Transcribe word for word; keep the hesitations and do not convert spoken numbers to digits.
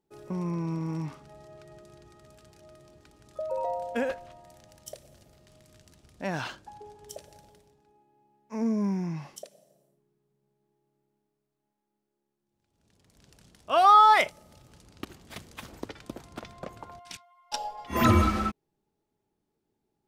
Hmm. Uh. Yeah. Hmm. Oi!